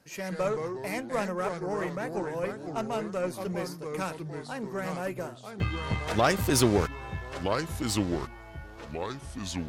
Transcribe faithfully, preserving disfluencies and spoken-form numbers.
DeChambeau and runner-up Rory McIlroy among those to miss the cut. I'm Graham Agard. Life is a work. Life is a work. Life is a work.